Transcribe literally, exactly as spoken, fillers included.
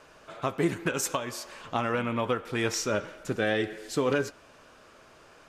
I've been in this house and are in another place uh, today, so it is